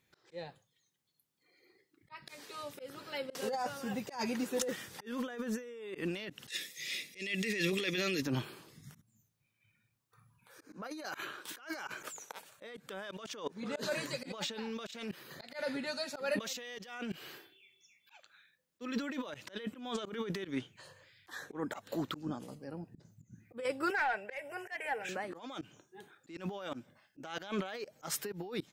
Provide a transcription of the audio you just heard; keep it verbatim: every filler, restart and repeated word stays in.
Yeah. Facebook live সুদিকে আগে দিছে রে Facebook live যে নেট এই নেট দিয়ে Facebook live জান দিত না ভাইয়া কাকা এই তো হ্যাঁ বসো ভিডিও করি বসেন বসেন একটা ভিডিও করে সবাই বসে যান তুলি দুড়ি বয় তাহলে একটু মজা করি বইতে পারবি পুরোটা কতগুণ আল্লাহ বেরম বেগুন আন বেগুন কাটি আলান ভাই রমান তিন বয়ন দাগান রাই আস্তে বই